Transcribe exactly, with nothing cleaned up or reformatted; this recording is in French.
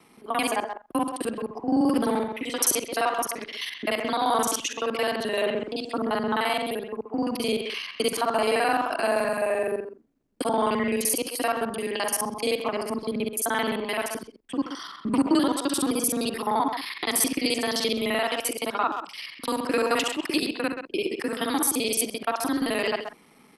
Donc, ça porte beaucoup dans plusieurs secteurs parce que maintenant, si je regarde le pays comme l'Allemagne, beaucoup des, des travailleurs euh, dans le secteur de la santé, par exemple les médecins, les universités, tout, beaucoup d'entre eux sont des immigrants, ainsi que les ingénieurs, et cetera. Donc, euh, ouais, je trouve que, que vraiment, c'est, c'est des personnes... Euh,